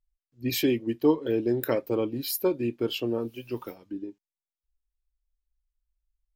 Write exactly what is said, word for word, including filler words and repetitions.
Di seguito è elencata la lista dei personaggi giocabili.